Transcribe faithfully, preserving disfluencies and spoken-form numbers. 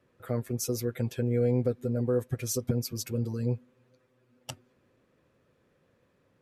Conferences were continuing, but the number of participants was dwindling.